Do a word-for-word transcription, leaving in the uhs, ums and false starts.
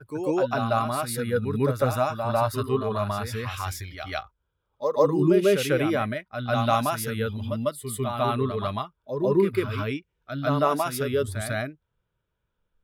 کو علامہ سید مرتضیٰ خلاصۃ العلماء سے حاصل کیا اور علوم شرعیہ میں علامہ سید محمد سلطان العلماء اور ان کے بھائی علامہ سید حسین